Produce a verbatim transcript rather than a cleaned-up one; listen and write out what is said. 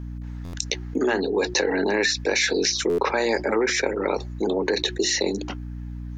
Many veterinary specialists require a referral in order to be seen.